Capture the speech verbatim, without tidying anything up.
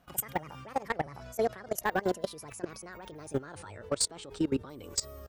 at the software level rather than hardware level, so you'll probably start running into issues like some apps not recognizing modifier or special key rebindings.